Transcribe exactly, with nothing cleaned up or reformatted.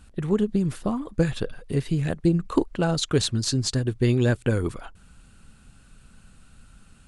It would have been far better if he had been cooked last Christmas instead of being left over.